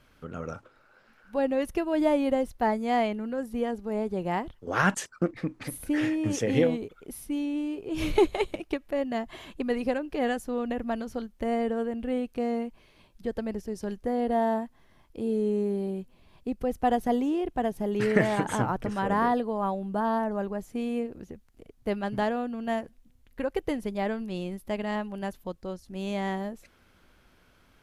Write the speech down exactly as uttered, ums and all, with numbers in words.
la verdad. Bueno, es que voy a ir a España, en unos días voy a llegar. ¿What? ¿En Sí, serio? y sí, qué pena. Y me dijeron que eras un hermano soltero de Enrique, yo también estoy soltera, y, y pues para salir, para salir a, a- a Qué tomar fuerte. algo, a un bar o algo así, o sea, te mandaron una, creo que te enseñaron mi Instagram, unas fotos mías.